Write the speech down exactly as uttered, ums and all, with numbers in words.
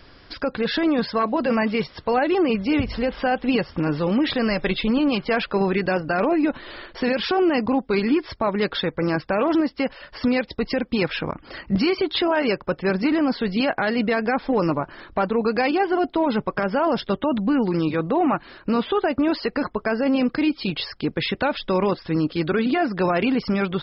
К лишению свободы на десять с половиной и девять лет соответственно за умышленное причинение тяжкого вреда здоровью, совершенное группой лиц, повлекшее по неосторожности смерть потерпевшего. Десять человек подтвердили на суде алиби Агафонова. Подруга Гаязова тоже показала, что тот был у нее дома, но суд отнесся к их показаниям критически, посчитав, что родственники и друзья сговорились между